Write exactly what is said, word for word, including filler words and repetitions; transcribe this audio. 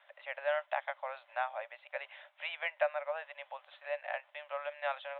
সেটা যেন টাকা খরচ না হয়। বেসিক্যালি ফ্রি ইভেন্ট টানার কথা তিনি বলতেছিলেন অ্যাডমিন প্রবলেম নিয়ে আলোচনা